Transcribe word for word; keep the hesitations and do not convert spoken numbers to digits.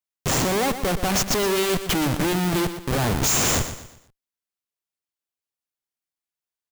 Select a pasture to bring it rice.